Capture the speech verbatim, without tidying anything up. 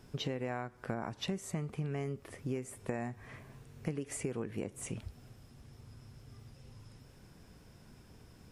Înțelegerea că acest sentiment este elixirul vieții.